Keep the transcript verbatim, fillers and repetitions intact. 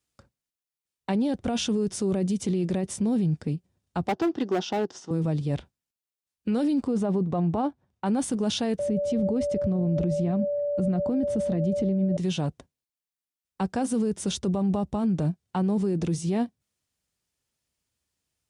Они отпрашиваются у родителей играть с новенькой, а потом приглашают в свой вольер. Новенькую зовут Бамба, она соглашается идти в гости к новым друзьям, знакомиться с родителями медвежат. Оказывается, что Бамба панда, а новые друзья